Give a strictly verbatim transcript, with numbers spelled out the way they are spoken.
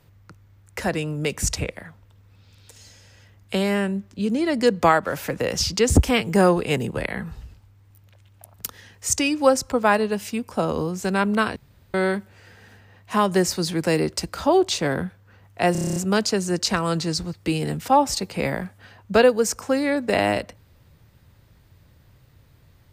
cutting mixed hair. And you need a good barber for this. You just can't go anywhere. Steve was provided a few clothes, and I'm not sure how this was related to culture as much as the challenges with being in foster care, but it was clear that